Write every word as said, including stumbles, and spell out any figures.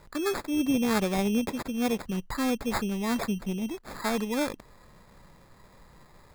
I'm not going to do now to write an interesting letter to my politician in Washington, and it's hard work.